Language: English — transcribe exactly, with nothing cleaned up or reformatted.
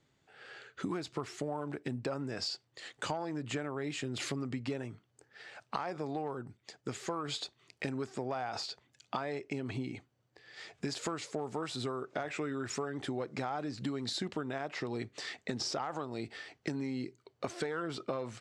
who has performed and done this, calling the generations from the beginning. I, the Lord, the first and with the last, I am he. These first four verses are actually referring to what God is doing supernaturally and sovereignly in the affairs of